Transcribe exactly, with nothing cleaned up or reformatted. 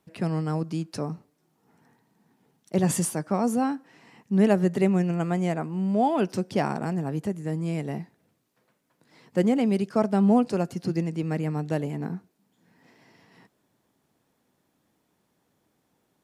che non ha udito. E la stessa cosa noi la vedremo in una maniera molto chiara nella vita di Daniele. Daniele mi ricorda molto l'attitudine di Maria Maddalena.